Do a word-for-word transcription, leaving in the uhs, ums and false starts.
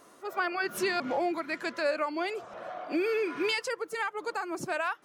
Au fost mai mulți unguri decât români. Mie cel puțin mi-a plăcut atmosfera.